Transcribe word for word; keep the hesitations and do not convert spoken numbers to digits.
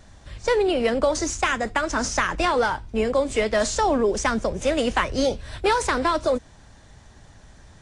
这名女员工是吓得当场傻掉了。女员工觉得受辱，向总经理反映，没有想到总。